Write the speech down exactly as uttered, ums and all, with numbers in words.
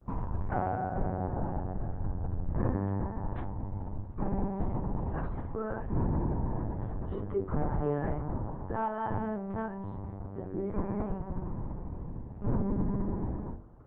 Parfois, je te confierai la note de mes